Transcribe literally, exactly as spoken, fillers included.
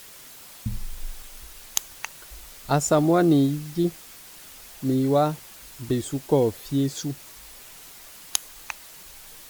Asamoah ni mi wa be su kɔɔ fie su.